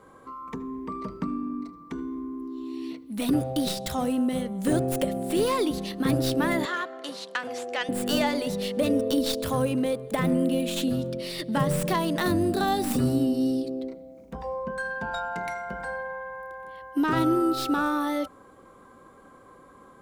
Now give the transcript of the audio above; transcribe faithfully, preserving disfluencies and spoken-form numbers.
Wenn ich träume, wird's gefährlich. Manchmal hab ich Angst, ganz ehrlich. Wenn ich träume, dann geschieht, was kein anderer sieht. Manchmal